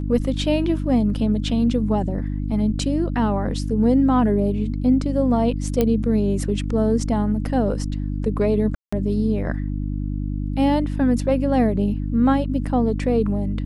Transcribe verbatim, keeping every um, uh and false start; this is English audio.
With the change of wind came a change of weather, and in two hours the wind moderated into the light, steady breeze which blows down the coast the greater part of the year, and from its regularity might be called a trade wind.